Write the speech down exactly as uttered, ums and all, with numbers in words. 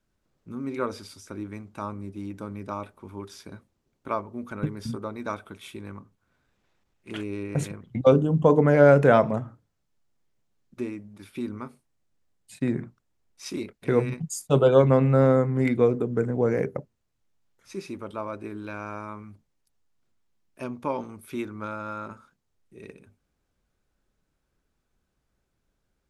Non mi ricordo se sono stati vent'anni di Donnie Darko, forse. Però comunque hanno rimesso Donnie Darko al cinema. E... Ricordi un po' come la trama? de- del film? Sì, Sì, che l'ho e- visto, però non eh, mi ricordo bene qual era. sì, sì, parlava del... ehm, è un po' un film... eh,